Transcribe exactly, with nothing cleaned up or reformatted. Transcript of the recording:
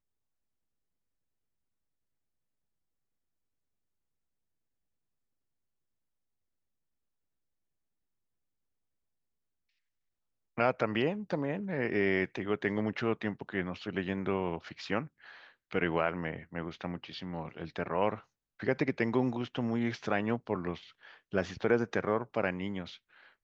Ah, también, también, eh, eh, te digo, tengo mucho tiempo que no estoy leyendo ficción, pero igual me, me gusta muchísimo el terror. Fíjate que tengo un gusto muy extraño por los, las historias de terror para niños.